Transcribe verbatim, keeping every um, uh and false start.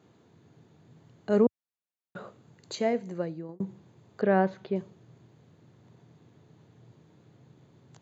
руки вверх, чай вдвоем, краски